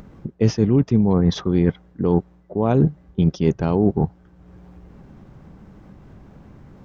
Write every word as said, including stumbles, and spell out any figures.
Es el último en subir, lo cual inquieta a Hugo.